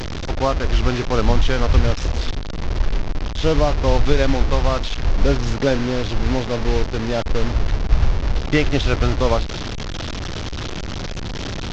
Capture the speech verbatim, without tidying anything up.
Pokładek już będzie po remoncie, natomiast trzeba to wyremontować bezwzględnie, żeby można było tym miastem pięknie się reprezentować.